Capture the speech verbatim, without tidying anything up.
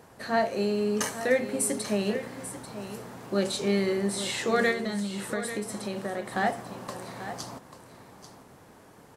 Cut a third piece of tape, which is shorter than the first piece of tape that I cut.